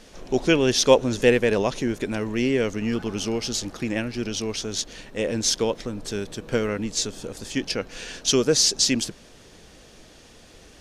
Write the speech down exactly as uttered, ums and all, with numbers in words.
Well, clearly Scotland's very, very lucky. We've got an array of renewable resources and clean energy resources uh, in Scotland to, to power our needs of, of the future. So this seems to